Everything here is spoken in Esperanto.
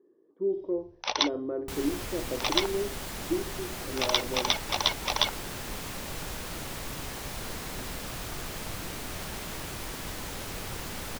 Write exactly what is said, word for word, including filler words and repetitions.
tuko, la malfeliĉa patrino kuŝis en la arbon.